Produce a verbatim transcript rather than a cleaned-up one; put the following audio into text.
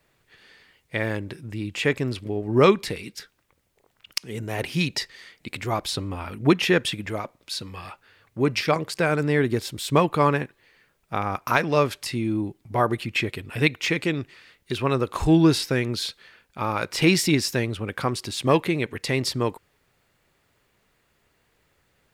And the chickens will rotate in that heat. You could drop some uh, wood chips. You could drop some uh, wood chunks down in there to get some smoke on it. Uh, I love to barbecue chicken. I think chicken is one of the coolest things, uh, tastiest things when it comes to smoking. It retains smoke